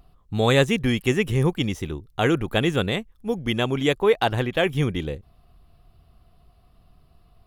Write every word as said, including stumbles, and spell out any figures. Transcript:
মই আজি দুই কেজি ঘেঁহু কিনিছিলোঁ আৰু দোকানীজনে মোক বিনামূলীয়াকৈ আধা লিটাৰ ঘিউ দিলে।